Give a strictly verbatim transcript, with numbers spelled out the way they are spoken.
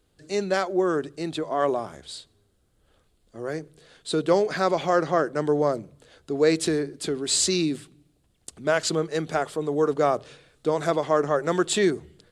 in that word into our lives. All right? So don't have a hard heart, number one. The way to, to receive maximum impact from the word of God. Don't have a hard heart. Number two,